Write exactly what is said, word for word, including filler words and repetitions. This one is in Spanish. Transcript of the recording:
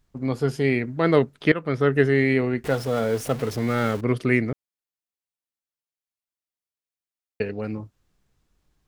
No sé si, bueno, quiero pensar que sí ubicas a esta persona, Bruce Lee, ¿no? Que bueno.